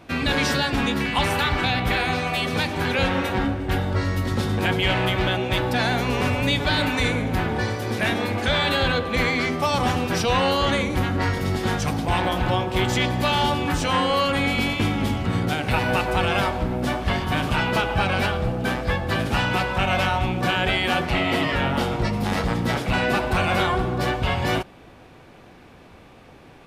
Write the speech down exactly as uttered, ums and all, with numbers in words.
Nem is lenni, aztán felkelni, megfürödni, nem jönni, menni, tenni, venni, nem könyörögni, parancsolni, csak magamban kicsit pancsolni. Ra-pa-pa-ra-ram, ra-pa-pa-ra-ram, ra-pa-pa-ra-ram, da-di-da-di-da, ra-pa-pa-ra-ram.